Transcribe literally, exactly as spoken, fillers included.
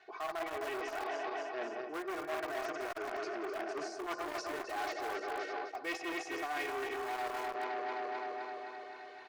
How am I going to lay this out? And we're going to minimize some of the other things. This is the work on the dashboard. Basically, this design where you have